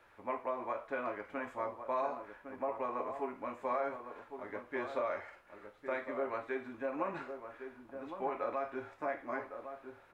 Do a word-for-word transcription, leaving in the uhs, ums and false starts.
If I multiply that by ten, I get twenty-five bar. If I multiply that by forty point five, I get P S I. Thank you very much, ladies and gentlemen. At this point, I'd like to thank my